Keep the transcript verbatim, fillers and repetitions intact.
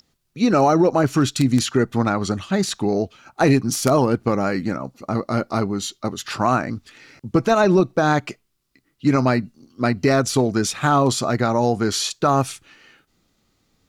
you know, I wrote my first T V script when I was in high school. I didn't sell it, but I, you know, I, I, I was, I was trying. But then I look back, you know, my, my dad sold his house. I got all this stuff.